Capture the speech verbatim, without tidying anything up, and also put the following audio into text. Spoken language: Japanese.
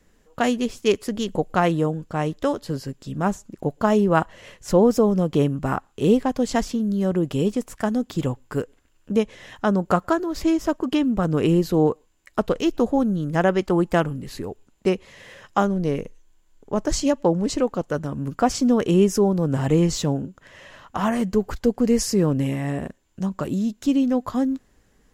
かいでして、次ごかい、よんかいと続きます。ごかいは創造の現場、映画と写真による芸術家の記録。で、あの画家の制作現場の映像、あと絵と本に並べて置いてあるんですよ。で、あのね、私やっぱ面白かったのは昔の映像のナレーション。あれ独特ですよね。なんか言い切りの感じ